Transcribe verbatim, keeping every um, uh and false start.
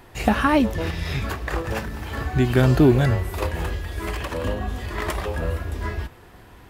Ya hai. Di gantungan.